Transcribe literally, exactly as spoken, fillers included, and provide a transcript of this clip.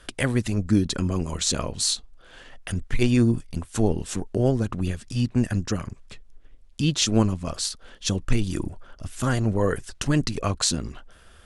everything good among ourselves, and pay you in full for all that we have eaten and drunk. Each one of us shall pay you a fine worth twenty oxen,